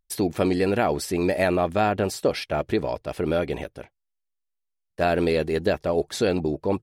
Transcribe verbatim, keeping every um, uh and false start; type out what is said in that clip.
stod familjen Rausing med en av världens största privata förmögenheter. Därmed är detta också en bok om